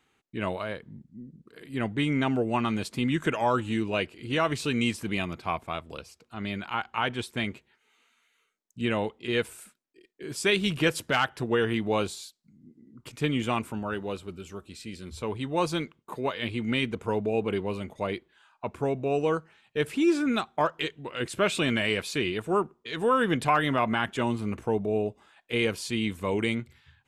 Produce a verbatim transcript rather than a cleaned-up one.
you know, I, you know, being number one on this team, you could argue like he obviously needs to be on the top five list. I mean, I, I just think, you know, if say he gets back to where he was, continues on from where he was with his rookie season. So he wasn't quite, he made the Pro Bowl, but he wasn't quite a Pro Bowler. If he's in the, especially in the A F C, if we're, if we're even talking about Mac Jones in the Pro Bowl A F C voting,